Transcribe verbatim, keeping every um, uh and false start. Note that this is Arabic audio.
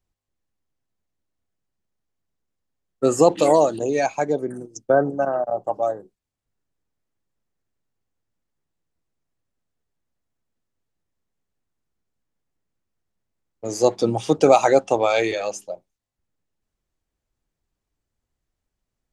بالظبط، اه، اللي هي حاجه بالنسبه لنا طبيعيه. بالظبط، المفروض تبقى حاجات طبيعيه اصلا.